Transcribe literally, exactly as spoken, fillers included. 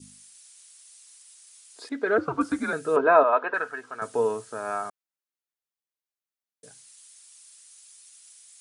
Sí, pero eso puede ser en todos lados. ¿A qué te referís con apodos? ¿A